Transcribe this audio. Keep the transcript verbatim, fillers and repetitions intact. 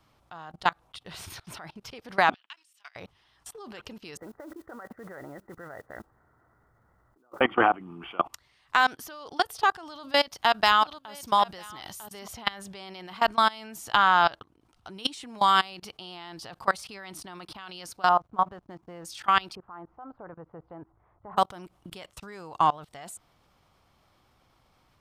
uh, Doctor Sorry, David Rabbit. I'm sorry. It's a little bit confusing. Thank you so much for joining us, Supervisor. Thanks for having me, Michelle. Um, so let's talk a little bit about a, little bit a small about business. A this has been in the headlines uh, nationwide, and of course here in Sonoma County as well. Small businesses trying to find some sort of assistance to help them get through all of this.